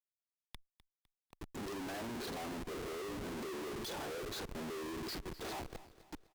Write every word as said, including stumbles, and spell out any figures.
The men climbed the hill and they were tired and they would sit down.